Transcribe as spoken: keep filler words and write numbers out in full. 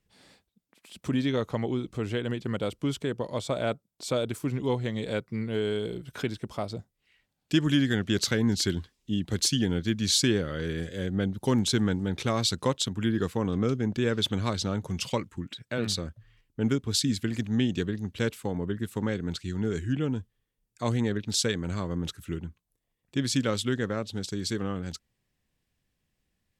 politikere kommer ud på sociale medier med deres budskaber, og så er, så er det fuldstændig uafhængigt af den øh, kritiske presse. Det politikerne bliver trænet til i partierne, det de ser, øh, at man, grunden til, at man, man klarer sig godt som politiker og får noget medvind, det er, hvis man har sin egen kontrolpult. Mm. Altså, man ved præcis, hvilket medie, hvilken platform og hvilket format, man skal hive ned af hylderne, afhængig af, hvilken sag man har, hvad man skal flytte. Det vil sige, at Lars Løkke er verdensmester i at se, hvordan han skal